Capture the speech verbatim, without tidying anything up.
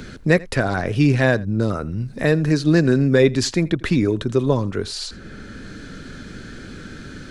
Necktie he had none, and his linen made distinct appeal to the laundress.